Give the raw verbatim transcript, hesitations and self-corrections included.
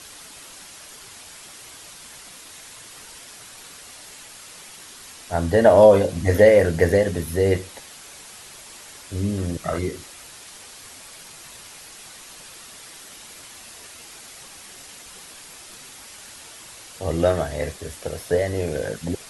عندنا اه الجزائر الجزائر بالذات. امم حقيقة. والله ما عارف يا اسطى، بس يعني